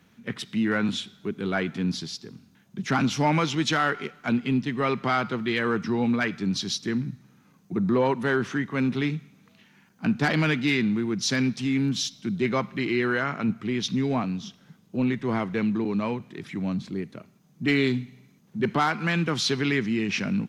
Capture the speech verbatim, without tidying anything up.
experience with the lighting system. The transformers, which are an integral part of the aerodrome lighting system, would blow out very frequently, and time and again we would send teams to dig up the area and place new ones, only to have them blown out a few months later. The Department of Civil Aviation